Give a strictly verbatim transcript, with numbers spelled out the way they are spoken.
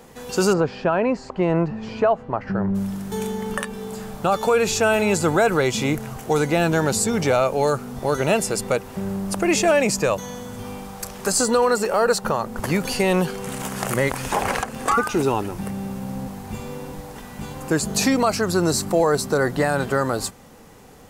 So this is a shiny skinned shelf mushroom. Not quite as shiny as the red reishi or the Ganoderma suja or Oregonensis, but it's pretty shiny still. This is known as the artist conch. You can make pictures on them. There's two mushrooms in this forest that are Ganodermas.